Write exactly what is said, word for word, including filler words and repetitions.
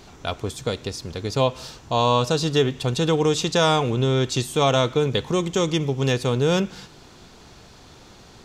볼 수가 있겠습니다. 그래서 어, 사실 이제 전체적으로 시장 오늘 지수 하락은 매크로적인 부분에서는